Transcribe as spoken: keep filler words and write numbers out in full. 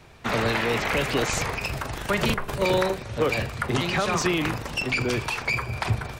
And then there's Breathless. twenty all. Look, he comes in in the